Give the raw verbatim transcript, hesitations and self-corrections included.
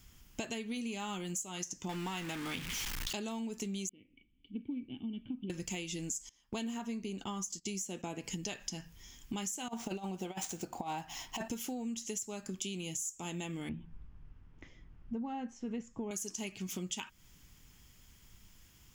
But they really are incised upon my memory, along with the music, to the point that on a couple of occasions, when having been asked to do so by the conductor, myself, along with the rest of the choir, have performed this work of genius by memory. The words for this chorus are taken from chapter